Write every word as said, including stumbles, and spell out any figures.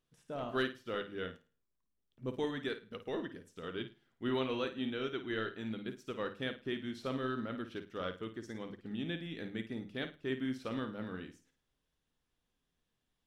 Stop. A great start here. Before we get before we get started, we want to let you know that we are in the midst of our Camp Kebu Summer Membership Drive, focusing on the community and making Camp Kebu summer memories.